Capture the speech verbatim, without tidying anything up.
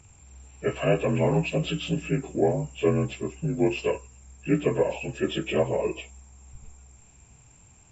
Er feiert am neunundzwanzigsten Februar seinen zwölften Geburtstag, wird dabei achtundvierzig Jahre alt.